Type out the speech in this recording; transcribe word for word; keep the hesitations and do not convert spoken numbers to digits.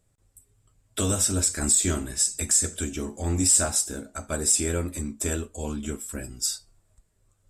Todas las canciones excepto Your Own Disaster aparecieron en Tell All Your Friends.